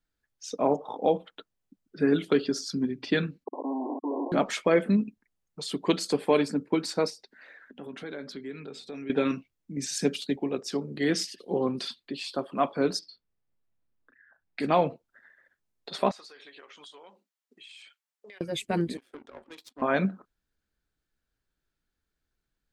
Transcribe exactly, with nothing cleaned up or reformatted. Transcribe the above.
ist auch oft sehr hilfreich ist zu meditieren. Abschweifen, dass du kurz davor diesen Impuls hast, noch einen Trade einzugehen, dass du dann wieder in diese Selbstregulation gehst und dich davon abhältst. Genau, das war es tatsächlich auch schon so. Ich, Ja, sehr spannend. Mir fällt auch nichts mehr ein.